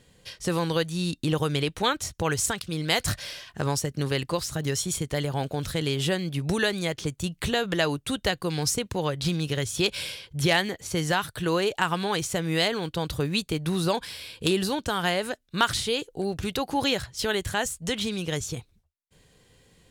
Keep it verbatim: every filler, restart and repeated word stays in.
Ce vendredi, il remet les pointes pour le cinq mille mètres. Avant cette nouvelle course, Radio six est allé rencontrer les jeunes du Boulogne Athletic Club, là où tout a commencé pour Jimmy Gressier. Diane, César, Chloé, Armand et Samuel ont entre huit et douze ans et ils ont un rêve, marcher ou plutôt courir sur les traces de Jimmy Gressier.